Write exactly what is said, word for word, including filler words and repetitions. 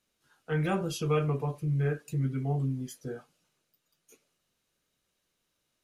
Un garde à cheval m'apporte une lettre qui me demande au ministère.